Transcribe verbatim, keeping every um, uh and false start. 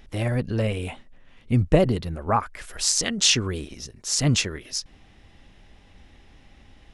There it lay, embedded in the rock for centuries and centuries.